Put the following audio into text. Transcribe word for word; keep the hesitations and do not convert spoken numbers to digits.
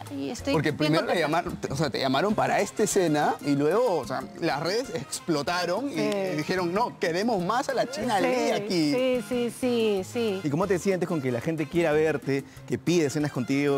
Y estoy Porque primero te llamaron, o sea, te llamaron para esta escena y luego, o sea, las redes explotaron y, sí. y dijeron, no, queremos más a la China sí, Lee aquí. Sí, sí, sí, sí. ¿Y cómo te sientes con que la gente quiera verte, que pide escenas contigo?